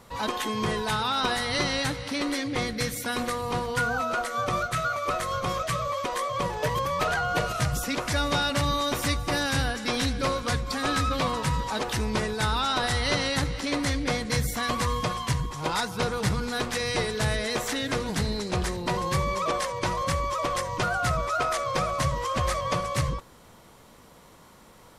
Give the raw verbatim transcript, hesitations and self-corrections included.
अख मिलाए अखियुनि में ॾिसंदो, सिक वारो सिक ॾींदो वठंदो, अख मिलाए अखियुनि में ॾिसंदो, हाज़ुर हुन जे लाइ सिर हूंदो।